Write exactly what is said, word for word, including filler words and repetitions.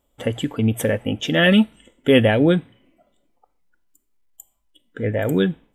hogy mit szeretnénk csinálni. Például, például